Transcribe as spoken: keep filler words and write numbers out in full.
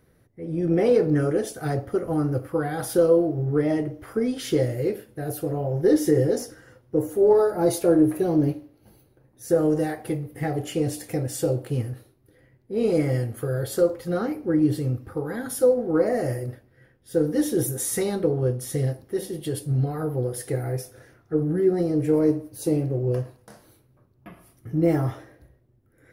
You may have noticed I put on the Proraso Red Pre-Shave. That's what all this is, before I started filming, so that could have a chance to kind of soak in. And for our soap tonight, we're using Proraso Red. So this is the sandalwood scent. This is just marvelous, guys. I really enjoyed sandalwood. Now,